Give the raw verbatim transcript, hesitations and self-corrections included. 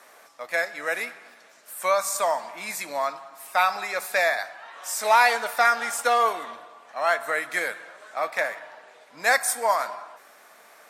Okay, you ready? First song, easy one, Family Affair. Sly and the Family Stone. All right, very good. Okay, next one.